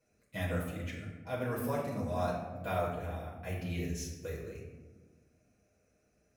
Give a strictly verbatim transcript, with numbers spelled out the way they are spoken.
and our future. I've been reflecting a lot about uh, ideas lately.